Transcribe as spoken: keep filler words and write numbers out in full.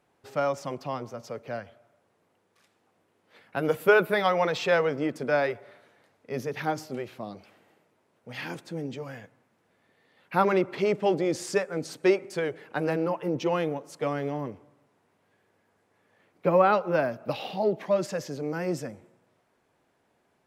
fail sometimes, that's okay. And the third thing I want to share with you today is it has to be fun. We have to enjoy it. How many people do you sit and speak to and they're not enjoying what's going on? Go out there. The whole process is amazing.